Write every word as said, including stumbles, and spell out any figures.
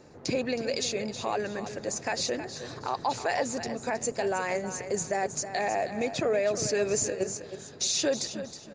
tabling the issue in Parliament for discussion. Our offer as the Democratic Alliance is that uh, Metro Rail services should